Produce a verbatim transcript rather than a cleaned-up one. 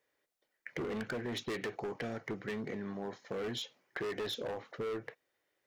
To encourage the Dakota to bring in more furs, traders offered